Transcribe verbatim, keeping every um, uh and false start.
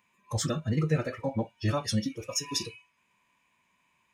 Quand soudain un hélicoptère attaque le campement, Gérard et son équipe doivent partir aussitôt.